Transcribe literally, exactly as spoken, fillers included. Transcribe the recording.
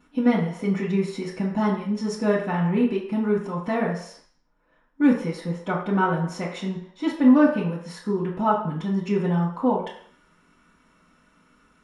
Jimenez introduced his companions as Gerd van Riebeek and Ruth Ortheris. Ruth is with Doctor Mullen's section. She's been working with the school department and the juvenile court.